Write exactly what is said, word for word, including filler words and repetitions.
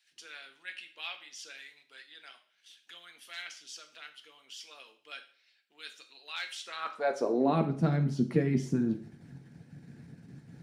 to Ricky Bobby saying, but you know, going fast is sometimes going slow. But with livestock, that's a lot of times the case. That